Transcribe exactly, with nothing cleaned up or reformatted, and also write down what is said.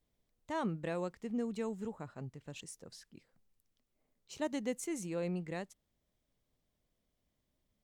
Tam brał aktywny udział w ruchach antyfaszystowskich. Ślady decyzji o emigracji